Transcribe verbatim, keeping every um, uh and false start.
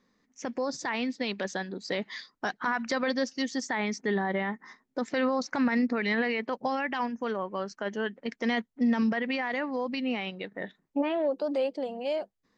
Suppose science नहीं पसंद उसे, और आप जबरदस्ती उसे साइंस दिला रहे हैं, तो फिर वो उसका मन थोड़ी ना लगे, तो और डाउनफॉल होगा उसका, जो इतने नंबर भी आ रहे हैं वो भी नहीं आएंगे फिर। नहीं, वो तो देख लेंगे।